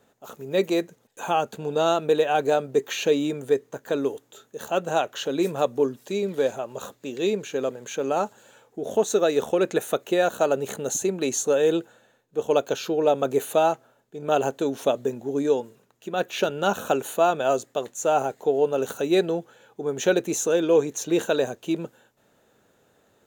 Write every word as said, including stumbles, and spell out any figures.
אך מנגד, התמונה מלאה גם בקשיים ותקלות. אחד הכשלים הבולטים והמחפירים של הממשלה הוא חוסר היכולת לפקח על הנכנסים לישראל בכל הקשור למגפה בנמל התעופה בן גוריון. כמעט שנה חלפה מאז פרצה הקורונה לחיינו, וממשלת ישראל לא הצליחה להקים